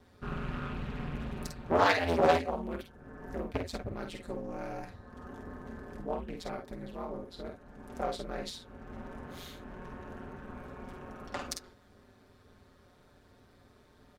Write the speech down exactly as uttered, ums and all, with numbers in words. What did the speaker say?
Right, anyway, onward. We'll pick up a magical uh, wandy type thing as well, looks like. That was a mace.